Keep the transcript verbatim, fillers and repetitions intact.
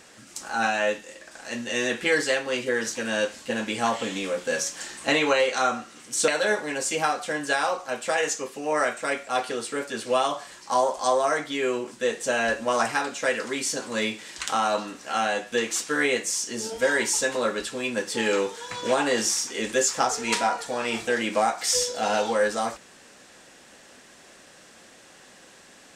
Uh, and, and it appears Emily here is gonna gonna be helping me with this. Anyway, um, so together we're gonna see how it turns out. I've tried this before. I've tried Oculus Rift as well. I'll I'll argue that uh, while I haven't tried it recently, um, uh, the experience is very similar between the two. One is this cost me about twenty, thirty bucks, uh, whereas Oculus